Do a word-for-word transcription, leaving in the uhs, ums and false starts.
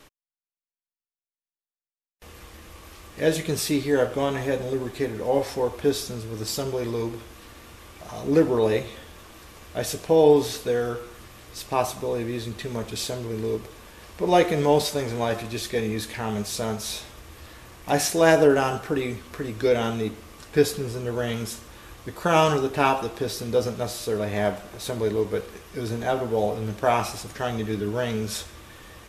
As you can see here, I've gone ahead and lubricated all four pistons with assembly lube uh, liberally. I suppose there's a possibility of using too much assembly lube, but like in most things in life, you just got to use common sense. I slathered on pretty pretty good on the pistons and the rings. The crown or the top of the piston doesn't necessarily have assembly lube, but it was inevitable in the process of trying to do the rings